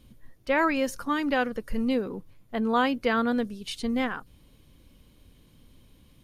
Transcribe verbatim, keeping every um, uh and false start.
Darius climbed out of the canoe and lied down on the beach to nap.